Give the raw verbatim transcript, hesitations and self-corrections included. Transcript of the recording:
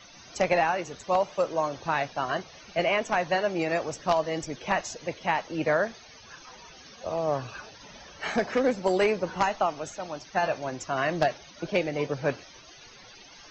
Check it out. He's a twelve foot long python. An anti-venom unit was called in to catch the cat eater. Oh. Crews believe the python was someone's pet at one time, but became a neighborhood